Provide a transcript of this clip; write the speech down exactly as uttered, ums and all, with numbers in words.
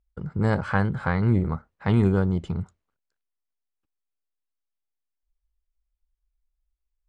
那韩韩语嘛，韩语歌你听吗？